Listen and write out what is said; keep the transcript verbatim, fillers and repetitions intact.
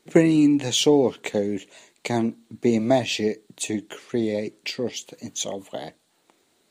Bringing the source code can be measured to create trust in software.